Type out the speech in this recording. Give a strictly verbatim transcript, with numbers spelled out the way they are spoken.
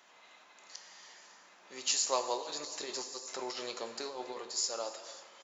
Вячеслав Володин встретился с тружеником тыла в городе Саратов.